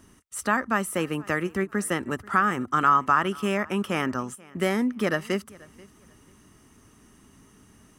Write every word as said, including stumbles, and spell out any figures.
Start by saving thirty-three percent with Prime on all body care and candles. Then get a fifty